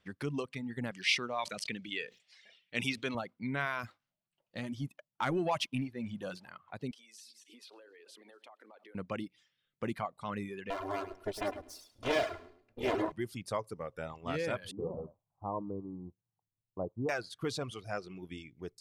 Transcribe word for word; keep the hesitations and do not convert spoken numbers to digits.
You're good looking. You're going to have your shirt off. That's going to be it. And he's been like, nah. And he, I will watch anything he does now. I think he's he's, he's hilarious. I mean, they were talking about doing a buddy buddy cop comedy the other day. Chris Evans. Yeah. Yeah. We briefly talked about that on last yeah, episode. Yeah. How many, like, he has, Chris Hemsworth has a movie with